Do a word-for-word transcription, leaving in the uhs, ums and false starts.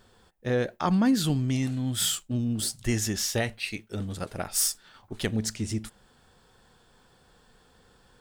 É, há mais ou menos uns dezessete anos atrás, o que é muito esquisito.